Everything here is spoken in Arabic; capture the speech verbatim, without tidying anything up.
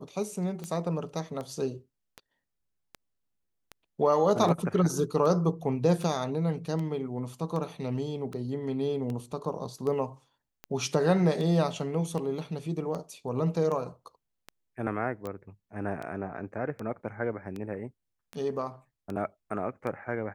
وتحس ان انت ساعتها مرتاح نفسيا. واوقات على فكرة عندك الذكريات بتكون دافع عننا نكمل ونفتكر احنا مين وجايين منين ونفتكر اصلنا واشتغلنا ايه عشان نوصل للي احنا فيه دلوقتي. ولا انت ايه رأيك؟ انا معاك برضو. انا انا انت عارف انا اكتر حاجه بحن لها ايه؟ ايه بقى؟ انا انا اكتر حاجه